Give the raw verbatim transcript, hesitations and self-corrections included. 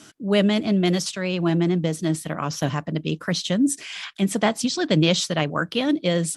women in ministry, women in business that are also happen to be Christians. And so that's usually the niche that I work in is